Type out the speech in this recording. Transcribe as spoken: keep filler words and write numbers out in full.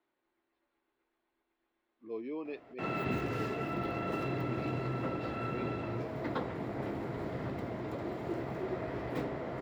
Lo ione metafisico